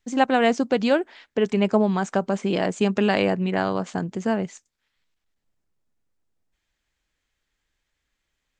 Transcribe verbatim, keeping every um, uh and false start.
si la palabra es superior, pero tiene como más capacidad. Siempre la he admirado bastante, ¿sabes?